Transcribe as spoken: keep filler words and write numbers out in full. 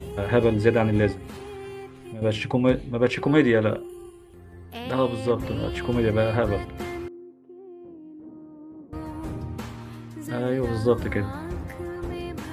هبل زيادة عن اللازم. ما بقتش كومي... ما بقتش كوميديا، لا ده بالظبط، ما بقتش كوميديا بقى هبل. ايوه بالظبط كده.